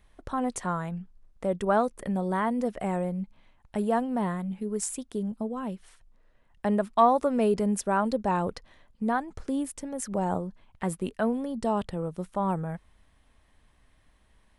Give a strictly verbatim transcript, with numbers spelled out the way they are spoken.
Upon a time there dwelt in the land of Erin a young man who was seeking a wife, and of all the maidens round about none pleased him as well as the only daughter of a farmer.